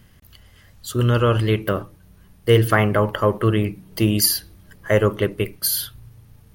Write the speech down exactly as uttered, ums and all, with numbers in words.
Sooner or later, they'll find out how to read these hieroglyphics.